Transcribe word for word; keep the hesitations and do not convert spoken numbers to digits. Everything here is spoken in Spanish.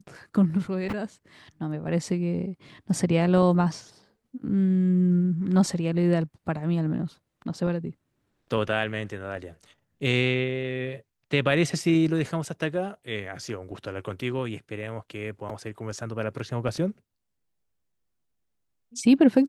con ruedas. No, me parece que no sería lo más, mm, no sería lo ideal para mí al menos. No sé para ti. Totalmente, Natalia. Eh, ¿te parece si lo dejamos hasta acá? Eh, ha sido un gusto hablar contigo y esperemos que podamos seguir conversando para la próxima ocasión. Sí, perfecto.